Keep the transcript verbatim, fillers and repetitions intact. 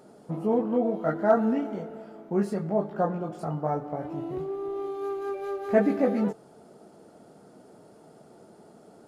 जोर लोगों का काम नहीं है और इसे बहुत कम लोग संभाल पाते हैं। कभी कभी